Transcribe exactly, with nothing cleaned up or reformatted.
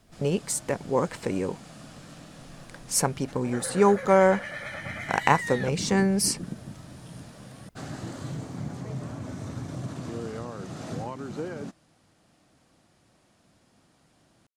techniques that work for you. Some people use yoga, uh, affirmations. Here we are, water's edge.